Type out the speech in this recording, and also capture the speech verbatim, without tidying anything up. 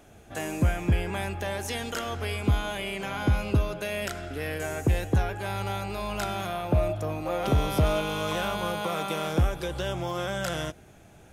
Tengo en mi mente sin ropa imaginándote. Llega que estás ganando, la aguanto más. Tú solo llamas pa' que haga que te mueva.